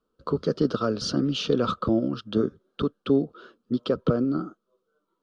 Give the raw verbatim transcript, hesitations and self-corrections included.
Cocathédrale Saint-Michel-Archange de Totonicapán